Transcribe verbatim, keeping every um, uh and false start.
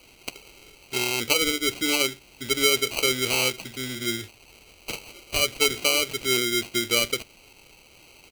I'm probably going to do two more videos that show you how to do the, how to set aside the, the, the data.